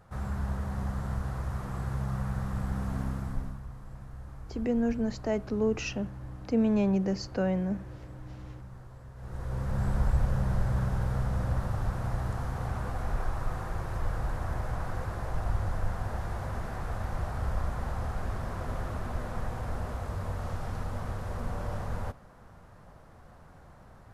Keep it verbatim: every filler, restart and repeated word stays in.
Тебе нужно стать лучше, ты меня недостойна.